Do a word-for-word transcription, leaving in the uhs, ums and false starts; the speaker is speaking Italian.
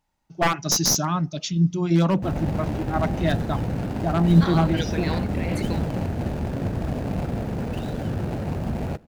cinquanta, sessanta, cento euro per comprarti una racchetta, chiaramente no, una versione. Parliamo di prezzi